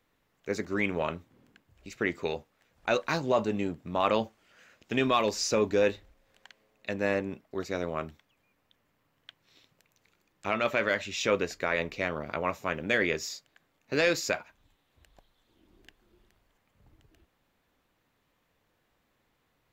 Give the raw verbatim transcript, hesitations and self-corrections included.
There's a green one. He's pretty cool. I, I love the new model. The new model's so good. And then, where's the other one? I don't know if I ever actually showed this guy on camera. I want to find him. There he is. Hello, sir.